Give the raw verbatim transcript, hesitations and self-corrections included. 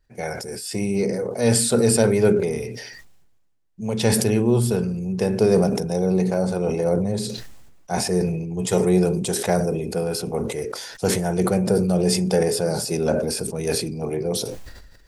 Cara, sí, eh, es, es sabido que muchas tribus, en intento de mantener alejados a los leones, hacen mucho ruido, mucho escándalo y todo eso, porque al final de cuentas no les interesa si la presa es muy así, muy ruidosa.